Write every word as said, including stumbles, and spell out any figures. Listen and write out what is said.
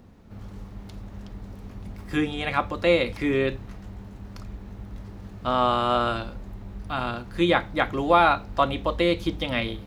คืออย่างนี้นะครับโปเต้คือเอ่อเอ่อคืออยากอยากรู้ว่าตอนนี้โปเต้คิดยังไง